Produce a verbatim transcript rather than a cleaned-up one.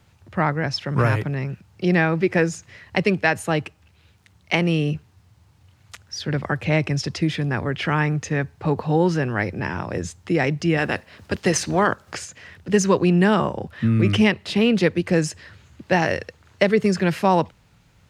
progress from right. happening, you know, because I think that's like any sort of archaic institution that we're trying to poke holes in right now is the idea that, but this works, but this is what we know. Mm. We can't change it because that everything's going to fall apart.